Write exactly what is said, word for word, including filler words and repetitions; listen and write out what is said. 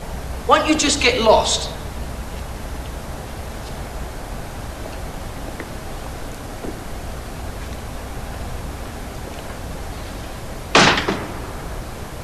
Why don't you just get lost?